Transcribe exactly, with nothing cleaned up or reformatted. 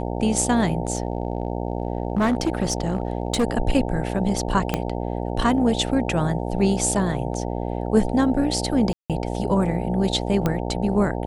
these signs. Monte Cristo took a paper from his pocket, upon which were drawn three signs, with numbers to indicate the order in which they were to be worked.